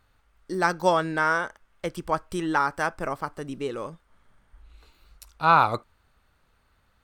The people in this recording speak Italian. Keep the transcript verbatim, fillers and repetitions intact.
la gonna è tipo attillata, però fatta di velo. Ah, ok.